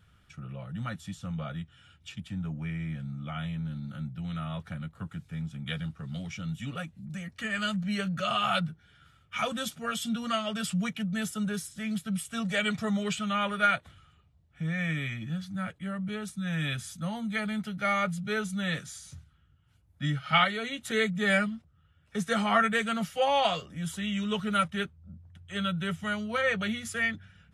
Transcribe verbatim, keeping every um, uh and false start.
for the Lord. You might see somebody cheating the way and lying and, and doing all kind of crooked things and getting promotions. You like, there cannot be a God. How this person doing all this wickedness and this things to still getting promotion and all of that? Hey, that's not your business. Don't get into God's business. The higher you take them, it's the harder they're going to fall. You see, you're looking at it in a different way. But he's saying,